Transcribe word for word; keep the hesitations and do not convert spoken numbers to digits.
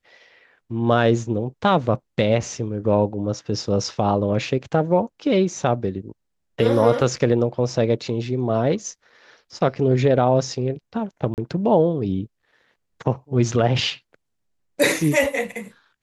Mas não tava péssimo igual algumas pessoas falam. Achei que tava ok, sabe? Ele tem Uhum. notas que ele não consegue atingir mais, só que no geral, assim, ele tá, tá muito bom. E pô, o Slash,